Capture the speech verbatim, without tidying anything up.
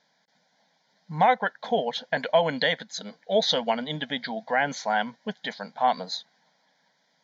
Margaret Court and Owen Davidson also won an individual Grand Slam with different partners.